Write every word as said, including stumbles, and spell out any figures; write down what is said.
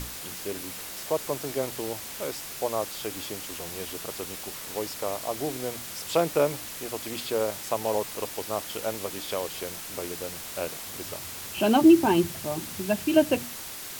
Interlink. Skład kontyngentu to jest ponad sześćdziesięciu żołnierzy, pracowników wojska, a głównym sprzętem jest oczywiście samolot rozpoznawczy M dwadzieścia osiem B jeden R Gryza. Szanowni Państwo, za chwilę